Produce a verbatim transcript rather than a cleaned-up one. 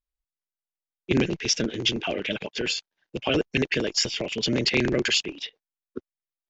In middle piston engine-powered helicopters, the pilot manipulates the throttle to maintain rotor speed.